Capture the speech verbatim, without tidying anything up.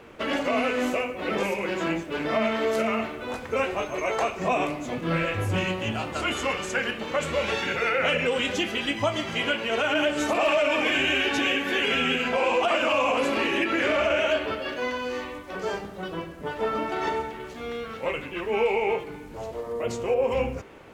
Se sul seguito questo mi direi e Luigi Filippo mi fido il mio re sta Luigi Filippo ai nostri piedi ora vi dirò questo